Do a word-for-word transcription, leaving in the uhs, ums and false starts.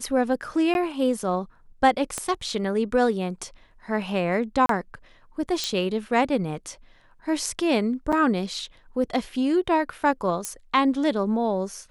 were of a clear hazel, but exceptionally brilliant, her hair dark, with a shade of red in it, her skin brownish, with a few dark freckles and little moles.